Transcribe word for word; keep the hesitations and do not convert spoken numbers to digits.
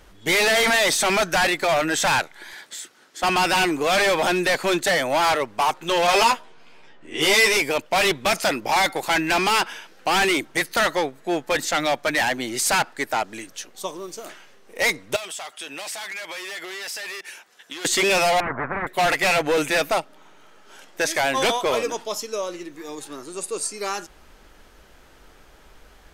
बेलैमै समझदारीको अनुसार समाधान गर्यो भनेदेखि चाहिँ उहाँहरू बाँच्नु होला। यदि परिवर्तन भएको खण्डमा पानी भित्रको कुपनसँग पनि हामी हिसाब किताब लिन्छौँ। सक्नुहुन्छ? एकदम सक्छु। नसक्ने भइदिएको यसरी यो सिंहदरबार भित्र कड्केर बोल्थे त, त्यसकारण ढुक्क हो। अहिले म पछिल्लो अलिकति उसमा छु, जस्तो सिराज